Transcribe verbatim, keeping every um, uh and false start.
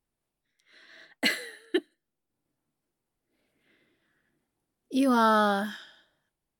いわ